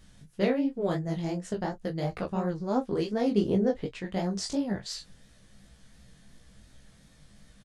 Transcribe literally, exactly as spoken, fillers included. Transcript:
very one that hangs about the neck of our lovely lady in the picture downstairs.